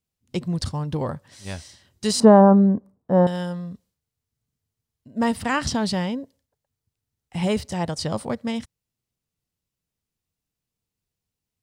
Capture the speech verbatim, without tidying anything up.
ik moet gewoon door. Ja. Dus um, um, mijn vraag zou zijn, heeft hij dat zelf ooit meegemaakt?